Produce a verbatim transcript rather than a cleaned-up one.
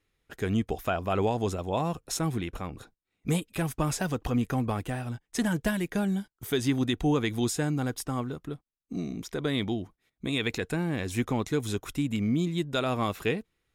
reconnu pour faire valoir vos avoirs sans vous les prendre. Mais quand vous pensez à votre premier compte bancaire, tu sais, dans le temps à l'école, là, vous faisiez vos dépôts avec vos scènes dans la petite enveloppe. Là. Hum, c'était bien beau. Mais avec le temps, ce vieux compte-là vous a coûté des milliers de dollars en frais,